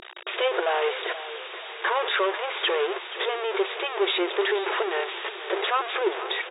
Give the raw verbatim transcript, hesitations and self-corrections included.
Stabilized. Cultural history clearly distinguishes between fullness and true fruit.